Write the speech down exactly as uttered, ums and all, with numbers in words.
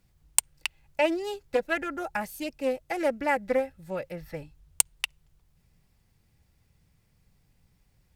Enyi teƒe ɖoɖo asieke ele blaadre vɔ eve.